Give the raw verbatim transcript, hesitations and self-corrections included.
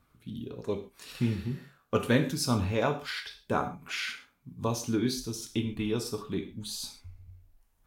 wie, oder? Mhm. Und wenn du so an Herbst denkst, was löst das in dir so ein bisschen aus?